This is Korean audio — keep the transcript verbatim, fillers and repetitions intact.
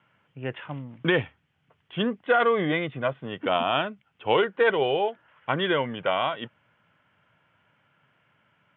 이게 참. 네. 진짜로 유행이 지났으니까 절대로 아니래옵니다.